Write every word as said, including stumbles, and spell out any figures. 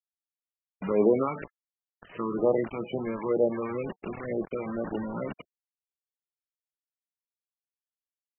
daudenak, zaurgarritasun egoeran dauden, ume eta emakumeak.